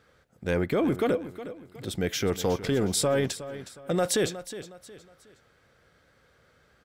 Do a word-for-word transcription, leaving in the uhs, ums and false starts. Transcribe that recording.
There we go, we've got it. Just make sure it's all clear inside, and that's it.